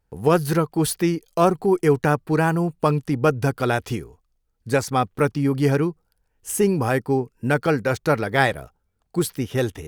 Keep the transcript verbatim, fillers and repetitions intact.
वज्र कुस्ती अर्को एउटा पुरानो पङ्क्तिबद्ध कला थियो जसमा प्रतियोगीहरू सिङ भएको नकल डस्टर लगाएर कुस्ती खेल्थे।